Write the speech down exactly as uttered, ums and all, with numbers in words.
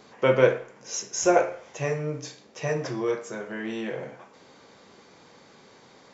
but but S_A_R tend tend towards a very uh